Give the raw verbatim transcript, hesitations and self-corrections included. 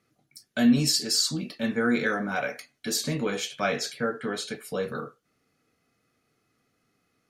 Anise is sweet and very aromatic, distinguished by its characteristic flavor.